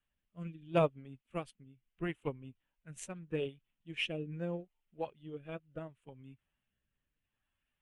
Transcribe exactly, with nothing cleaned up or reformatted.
Only love me, trust me, pray for me, and someday you shall know what you have done for me.